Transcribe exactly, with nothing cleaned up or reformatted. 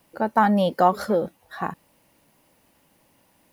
ก็ตอนนี้ก็คือค่ะ